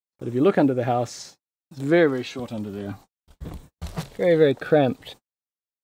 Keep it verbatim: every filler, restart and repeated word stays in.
But if you look under the house, it's very, very short under there. Very, very cramped.